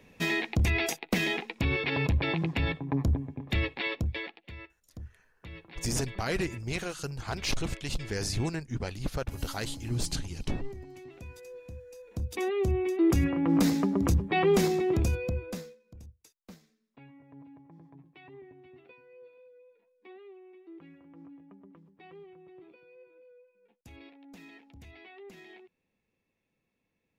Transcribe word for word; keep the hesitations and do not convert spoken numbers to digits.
Sie sind beide in mehreren handschriftlichen Versionen überliefert und reich illustriert.